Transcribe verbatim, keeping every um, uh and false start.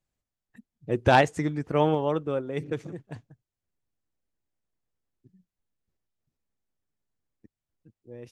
انت عايز تجيب لي تراما برضه ولا ايه؟ ماشي.